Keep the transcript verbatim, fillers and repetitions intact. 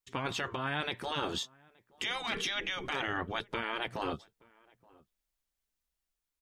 Sponsor Bionic Gloves. Do what you do better with Bionic Gloves.